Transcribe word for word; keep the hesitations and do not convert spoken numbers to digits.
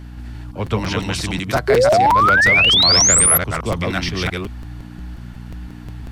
O tom, že musí byť taká istá motivácia, ako má lekár v Rakúsku, aby našiel